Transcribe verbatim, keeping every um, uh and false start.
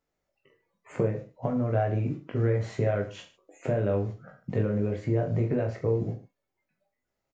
Fue Honorary Research Fellow de la Universidad de Glasgow.